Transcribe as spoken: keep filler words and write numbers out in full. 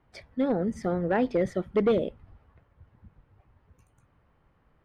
known songwriters of the day.